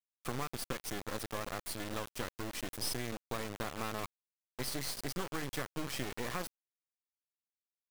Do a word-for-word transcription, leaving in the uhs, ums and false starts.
from my perspective, as a guy that absolutely loves Jack Wilshere, to see him play in that manner, it's just, it's not really Jack Wilshere. It has